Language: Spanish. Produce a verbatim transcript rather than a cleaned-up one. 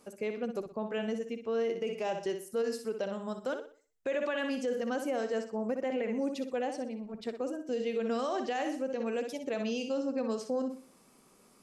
que de pronto compran ese tipo de, de gadgets lo disfrutan un montón, pero para mí ya es demasiado, ya es como meterle mucho corazón y mucha cosa, entonces digo, no, ya disfrutémoslo aquí entre amigos, juguemos juntos.